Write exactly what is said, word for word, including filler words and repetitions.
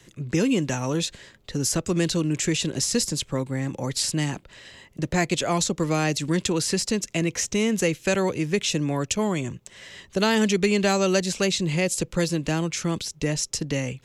billion dollars to the Supplemental Nutrition Assistance Program, or SNAP. The package also provides rental assistance and extends a federal eviction moratorium. The nine hundred billion dollars legislation heads to President Donald Trump's desk today.